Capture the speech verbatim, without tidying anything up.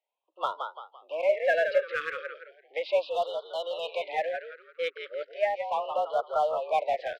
धेरै चलचित्रहरू विशेष गरी एनिमेटेडहरू एक भुतिया साउन्ड प्रयोग गर्दछ।